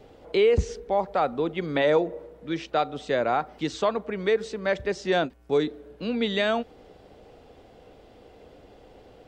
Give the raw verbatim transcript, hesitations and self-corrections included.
exportador de mel do estado do Ceará, que só no primeiro semestre desse ano foi um milhão